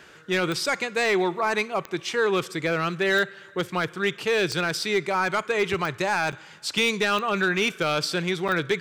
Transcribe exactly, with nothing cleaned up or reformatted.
You know, the second day, we're riding up the chairlift together. I'm there with my three kids, and I see a guy about the age of my dad skiing down underneath us, and he's wearing a big